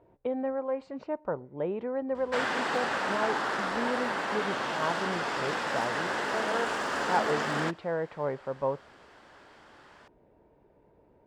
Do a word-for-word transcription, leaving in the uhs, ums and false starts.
in the relationship or later in the relationship, and I really didn't have any great guidance for her. That was new territory for both